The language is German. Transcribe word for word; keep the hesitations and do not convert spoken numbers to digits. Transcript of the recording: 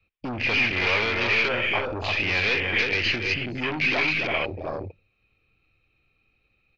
In verschwörerischer Atmosphäre besprechen sie ihren Schlachtplan.